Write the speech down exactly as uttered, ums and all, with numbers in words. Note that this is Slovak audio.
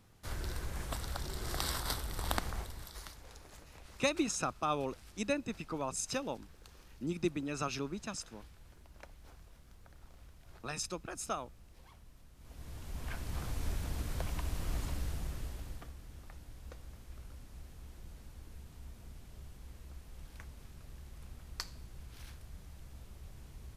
Keby sa Pavol identifikoval s telom, nikdy by nezažil víťazstvo. Len si to predstav.